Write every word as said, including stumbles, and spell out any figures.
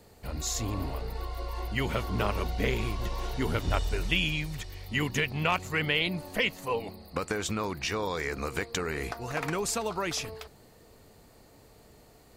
Unseen one, you have not obeyed, you have not believed, you did not remain faithful. But there's no joy in the victory. We'll have no celebration.